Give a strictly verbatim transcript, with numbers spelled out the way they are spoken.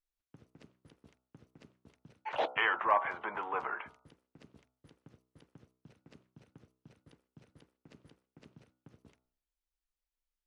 Airdrop has been delivered.